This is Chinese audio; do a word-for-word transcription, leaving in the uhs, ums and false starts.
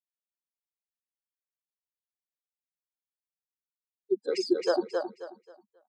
是的，是的，是的。